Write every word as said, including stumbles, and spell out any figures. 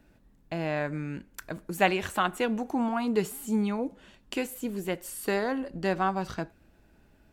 Euh, vous allez ressentir beaucoup moins de signaux que si vous êtes seul devant votre